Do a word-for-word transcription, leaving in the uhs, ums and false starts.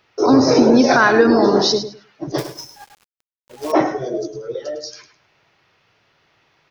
On finit par le manger.